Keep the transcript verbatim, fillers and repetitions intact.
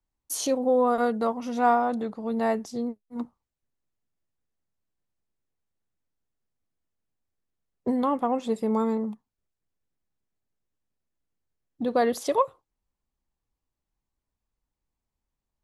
Sirop euh, d'orgeat, de grenadine. Non, par contre, je l'ai fait moi-même. De quoi, le sirop?